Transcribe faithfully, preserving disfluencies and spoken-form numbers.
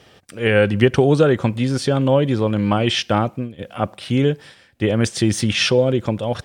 Äh, die Virtuosa, die kommt dieses Jahr neu, die soll im Mai starten ab Kiel. Die M S C Seashore, die kommt auch